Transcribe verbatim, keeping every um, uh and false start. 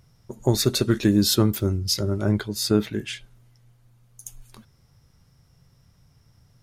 Also typically use swim fins and an anchored surf leash.